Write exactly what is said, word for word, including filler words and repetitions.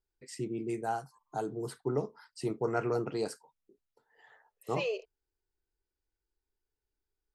flexibilidad al músculo sin ponerlo en riesgo, ¿no? Sí.